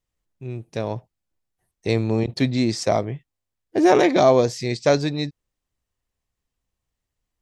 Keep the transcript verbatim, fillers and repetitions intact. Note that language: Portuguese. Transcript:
Então, tem muito disso, sabe? Mas é legal, assim, os Estados Unidos.